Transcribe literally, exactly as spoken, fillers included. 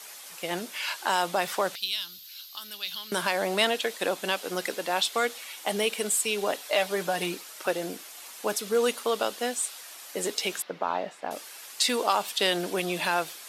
again, uh, by four p.m. On the way home, the hiring manager could open up and look at the dashboard, and they can see what everybody put in. What's really cool about this is it takes the bias out. Too often when you have